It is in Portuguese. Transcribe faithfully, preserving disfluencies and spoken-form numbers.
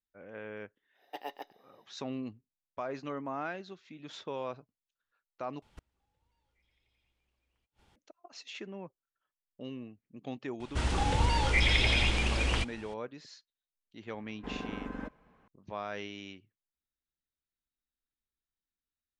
É, são pais normais, o filho só tá no tá assistindo um, um conteúdo que não é, não é dos melhores, que realmente vai